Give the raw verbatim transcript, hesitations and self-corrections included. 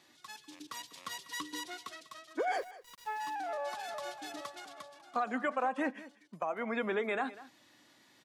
आलू के पराठे, भाभी मुझे मिलेंगे ना?